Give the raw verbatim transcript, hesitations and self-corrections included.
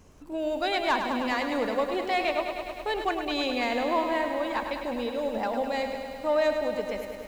กูก็ยังอยากทำงานอยู่แต่ว่าพี่เต้แกก็เพื่อนคนดีไงแล้วพ่อแม่กูอยากให้กูมีลูกแล้วพ่อแม่พ่อแม่กูจะเจ็ด